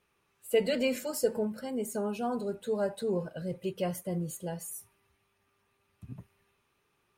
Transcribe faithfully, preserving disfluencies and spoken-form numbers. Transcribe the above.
Ces deux défauts se comprennent et s'engendrent tour à tour, répliqua Stanislas.